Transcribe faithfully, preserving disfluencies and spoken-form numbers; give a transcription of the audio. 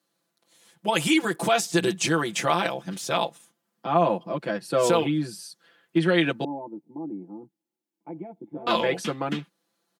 Well, he requested a jury trial himself. Oh, okay. So, so he's he's ready to blow all this money, huh? I guess it's trying oh. to make some money.